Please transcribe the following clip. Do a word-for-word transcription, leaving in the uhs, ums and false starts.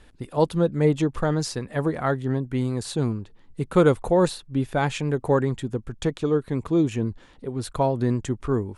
the ultimate major premise in every argument being assumed. It could, of course, be fashioned according to the particular conclusion it was called in to prove.